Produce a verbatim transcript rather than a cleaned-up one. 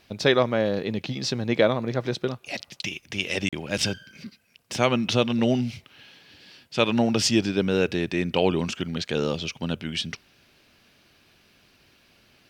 Man taler om, at energien simpelthen ikke er der, når man ikke har flere spillere. Ja, det, det er det jo. Altså, så er, man, så er der nogen, så er der nogen, der siger det der med, at det, det er en dårlig undskyldning med skader, og så skulle man have bygget sin